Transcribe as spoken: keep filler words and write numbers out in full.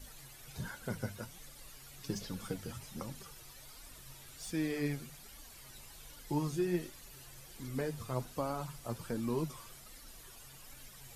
Question très pertinente. C'est oser mettre un pas après l'autre